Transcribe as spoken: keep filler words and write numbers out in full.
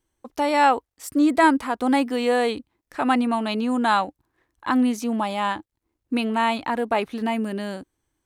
सप्तायाव स्नि दान थाद'नाय गैयै खामानि मावनायनि उनाव आंनि जिउमाया मेंनाय आरो बायफ्लेनाय मोनो।